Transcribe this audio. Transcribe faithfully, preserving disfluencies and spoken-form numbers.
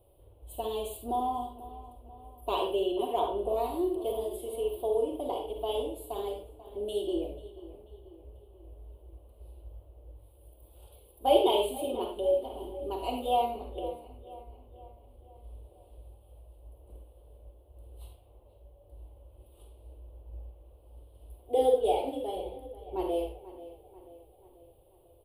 size small, tại vì nó rộng quá cho nên xê xê phối với lại cái váy size medium. Váy này xê xê mặc được các bạn, mặc An Giang mặc được. Đơn giản như vậy mà đẹp.